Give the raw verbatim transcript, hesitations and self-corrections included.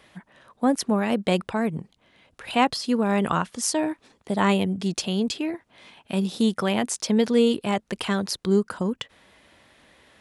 Once more, I beg pardon. Perhaps you are an officer, that I am detained here?" And he glanced timidly at the Count's blue coat.